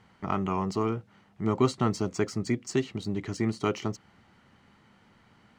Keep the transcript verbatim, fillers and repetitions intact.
andauern soll. Im August neunzehnhundertsechsundsiebzig müssen die Kasims Deutschlands